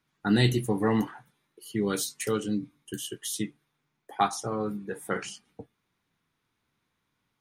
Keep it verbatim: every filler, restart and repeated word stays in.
A native of Rome, he was chosen to succeed Paschal the First.